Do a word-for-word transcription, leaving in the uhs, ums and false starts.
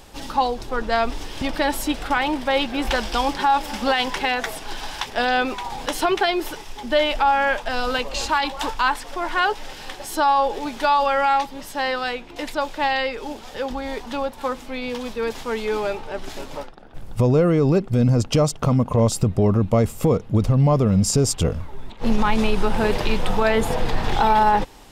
cold for them. You can see crying babies that don't have blankets. Um, sometimes they are uh, like shy to ask for help. So we go around, we say like, it's okay, we do it for free, we do it for you and everything for you. Valeria Litvin has just come across the border by foot with her mother and sister. In my neighborhood it was uh,